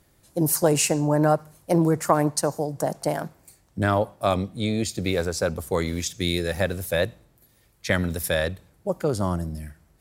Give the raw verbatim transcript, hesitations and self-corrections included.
inflation went up, and we're trying to hold that down. Now, um, you used to be, as I said before, you used to be the head of the Fed, chairman of the Fed. What goes on in there?